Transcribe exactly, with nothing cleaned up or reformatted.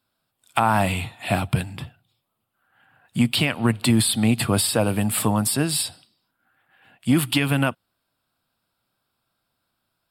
I happened. You can't reduce me to a set of influences. You've given up